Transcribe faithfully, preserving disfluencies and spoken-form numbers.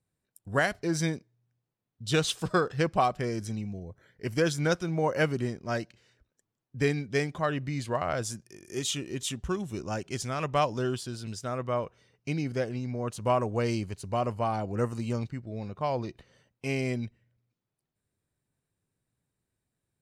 rap isn't just for hip hop heads anymore. If there's nothing more evident, like, then then Cardi B's rise, it, it should it should prove it. Like, it's not about lyricism. It's not about any of that anymore. It's about a wave. It's about a vibe, whatever the young people want to call it. And